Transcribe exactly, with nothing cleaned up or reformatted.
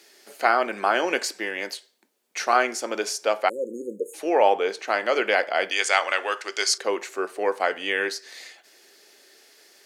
found in my own experience trying some of this stuff out, and even before all this, trying other ideas out when I worked with this coach for four or five years,